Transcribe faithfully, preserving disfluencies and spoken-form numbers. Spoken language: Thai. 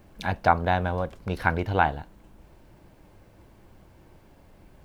อาจจำได้ไหมว่ามีครั้งที่เท่าไหร่ละ